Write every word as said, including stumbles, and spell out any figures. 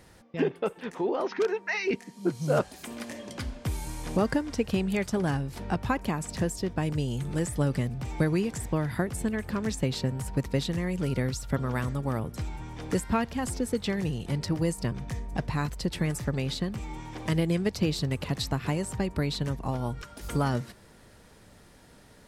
Yeah. Who else could it be? So. Welcome to Came Here to Love, a podcast hosted by me, Liz Logan, where we explore heart-centered conversations with visionary leaders from around the world. This podcast is a journey into wisdom, a path to transformation, and an invitation to catch the highest vibration of all, love.